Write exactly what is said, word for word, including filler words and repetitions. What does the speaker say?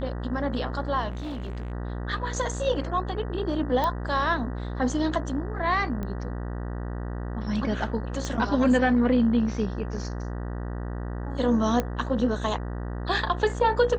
gimana diangkat lagi gitu. Ah masa sih gitu, orang tadi dia dari belakang habis ngangkat jemuran gitu. Oh my god, aku itu serem aku beneran sih. Merinding sih itu. Serem banget. Aku juga kayak ah apa sih, aku